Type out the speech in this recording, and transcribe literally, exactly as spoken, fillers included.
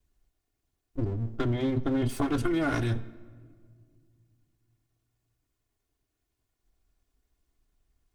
Também, também fora da minha área.